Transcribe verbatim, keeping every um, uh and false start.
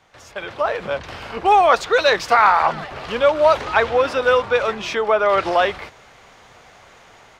Instead of playing there. Oh, Skrillex time! You know what? I was a little bit unsure whether I would like